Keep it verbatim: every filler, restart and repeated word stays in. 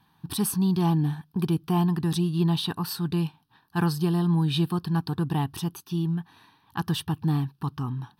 Přesný den, kdy ten, kdo řídí naše osudy, rozdělil můj život na to dobré předtím a to špatné potom.